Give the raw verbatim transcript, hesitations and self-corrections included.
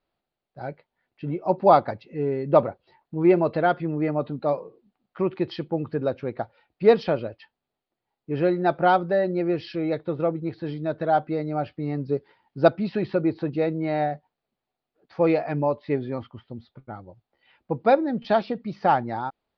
tak? Czyli opłakać. Yy, dobra, mówiłem o terapii, mówiłem o tym, to krótkie trzy punkty dla człowieka. Pierwsza rzecz, jeżeli naprawdę nie wiesz, jak to zrobić, nie chcesz iść na terapię, nie masz pieniędzy, zapisuj sobie codziennie twoje emocje w związku z tą sprawą. Po pewnym czasie pisania